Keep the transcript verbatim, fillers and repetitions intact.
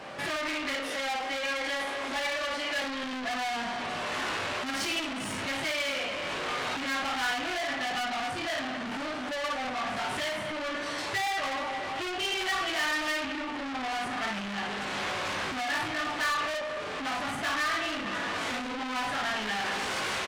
proving themselves. They are just biological uh, machines. Kasi pinapakain nila, nagtatama sila, nag-football, o mga successful. Pero, hindi nila kailangan yung gumawa sa kanila. Wala silang takot na pastahanin yung gumawa sa kanila.